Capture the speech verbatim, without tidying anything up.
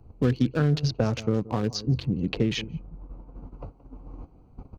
where he earned his Bachelor of Arts in Communication.